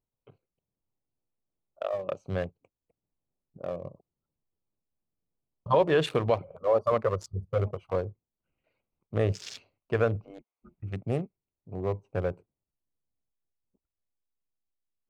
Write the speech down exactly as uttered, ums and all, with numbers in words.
اه اسماك. اه هو بيعيش في البحر يعني، هو سمكة بس مختلفة شوية. ماشي كده انت في اتنين وجاوبت ثلاثة.